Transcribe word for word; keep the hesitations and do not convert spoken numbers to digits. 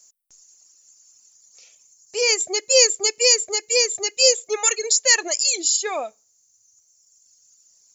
Песня, песня, песня, песня, песни Моргенштерна и еще.